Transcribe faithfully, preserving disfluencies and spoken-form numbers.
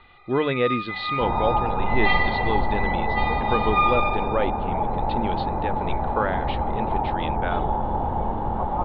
Whirling eddies of smoke alternately hid disclosed enemies, and from both left and right came the continuous and deafening crash of infantry in battle.